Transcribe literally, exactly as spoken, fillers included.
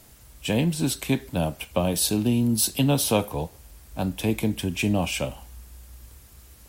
James is kidnapped by Celine's inner circle and taken to Genosha.